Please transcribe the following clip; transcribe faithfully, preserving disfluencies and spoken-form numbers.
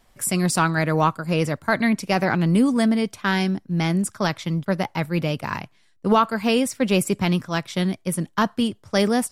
Singer-songwriter Walker Hayes are partnering together on a new limited-time men's collection for the everyday guy. The Walker Hayes for JCPenney collection is an upbeat playlist